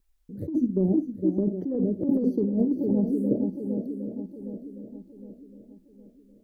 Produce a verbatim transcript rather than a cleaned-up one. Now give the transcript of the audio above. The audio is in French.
président d'un club professionnel français.